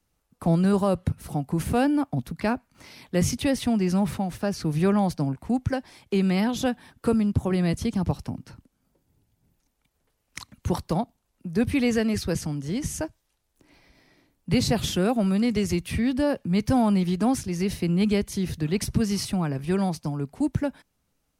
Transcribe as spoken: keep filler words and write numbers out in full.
qu'en Europe francophone, en tout cas, la situation des enfants face aux violences dans le couple émerge comme une problématique importante. Pourtant, depuis les années soixante-dix, des chercheurs ont mené des études mettant en évidence les effets négatifs de l'exposition à la violence dans le couple